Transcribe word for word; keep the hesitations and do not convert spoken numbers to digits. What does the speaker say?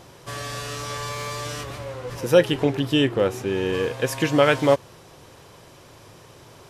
C'est ça qui est compliqué, quoi. C'est... Est-ce que je m'arrête maintenant ?